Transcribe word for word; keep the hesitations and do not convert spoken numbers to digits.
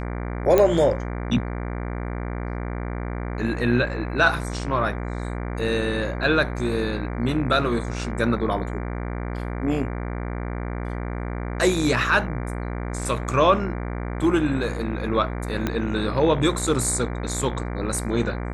ولا النار؟ ال ال لا هخش نار عادي. آه قال لك آه مين بقى اللي يخش الجنه دول على طول؟ مين؟ اي حد سكران طول ال ال الوقت، اللي هو بيكسر السك- السكر، ولا اسمه ايه ده؟